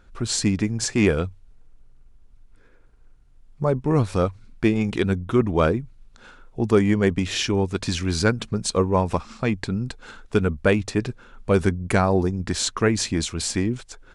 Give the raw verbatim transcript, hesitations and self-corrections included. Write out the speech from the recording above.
proceedings here. My brother, being in a good way, although you may be sure that his resentments are rather heightened than abated by the galling disgrace he has received,